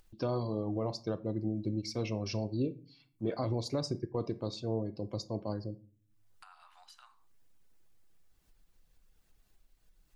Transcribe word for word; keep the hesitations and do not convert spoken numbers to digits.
plus tard, euh, ou alors c'était la plaque de, de mixage en janvier. Mais avant cela, c'était quoi tes passions et ton passe-temps, par exemple? Ah, avant ça.